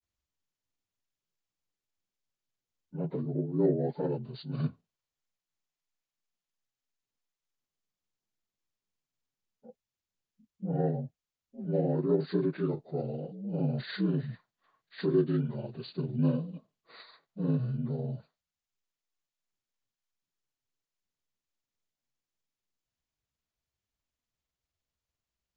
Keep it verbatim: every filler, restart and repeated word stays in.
またよう、ようわからんですね。ああ、まあ、両セル契約は、ああ、シュ、シュレディンガーですけどね。ええ、が、